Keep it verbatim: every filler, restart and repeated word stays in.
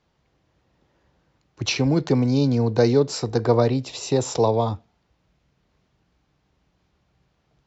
Почему-то мне не удается договорить все слова.